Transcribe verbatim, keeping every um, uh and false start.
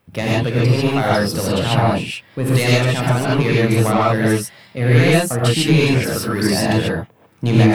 Again, the containing fire is still a challenge, with damage counts unclear in these waters. Areas are too dangerous for Bruce to enter. New